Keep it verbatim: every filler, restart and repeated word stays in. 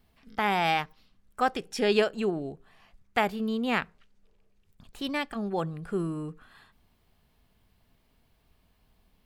แต่ก็ติดเชื้อเยอะอยู่แต่ทีนี้เนี่ยที่น่ากังวลคือ